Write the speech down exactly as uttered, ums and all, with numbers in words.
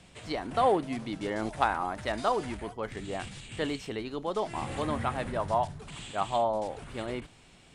捡道具比别人快啊，捡道具不拖时间。这里起了一个波动啊，波动伤害比较高，然后平 A P